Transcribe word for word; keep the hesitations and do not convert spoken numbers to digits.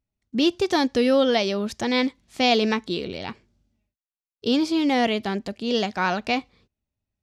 Bittitonttu Julle Juustonen, Feeli Mäkiylilä. Insinööritonttu Kille Kalke